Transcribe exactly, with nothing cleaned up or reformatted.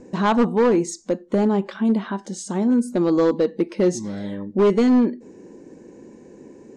have a voice, but then I kind of have to silence them a little bit because right. within